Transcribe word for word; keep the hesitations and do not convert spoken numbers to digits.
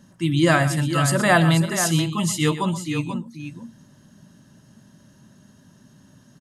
actividades. Entonces realmente sí coincido contigo.